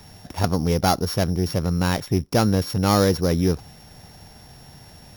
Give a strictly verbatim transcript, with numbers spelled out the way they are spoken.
haven't we, about the seven three seven MAX? We've done the scenarios where you have